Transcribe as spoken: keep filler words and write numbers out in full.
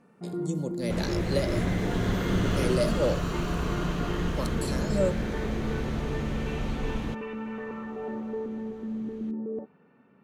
như một ngày đại lễ, ngày lễ hội, hoặc khá hơn.